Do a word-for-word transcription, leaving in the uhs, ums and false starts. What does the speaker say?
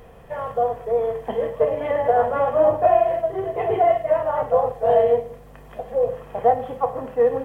Żeby mi się pokończyły.